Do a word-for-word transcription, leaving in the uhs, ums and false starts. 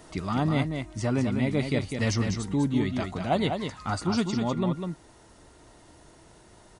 Tilane, Zeleni megaherc, Dežurni studio i tako dalje, a slušat ćemo odlom